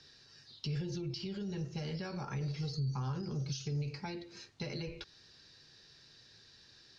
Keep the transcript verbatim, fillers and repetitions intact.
Die resultierenden Felder beeinflussen Bahn und Geschwindigkeit der Elektronen.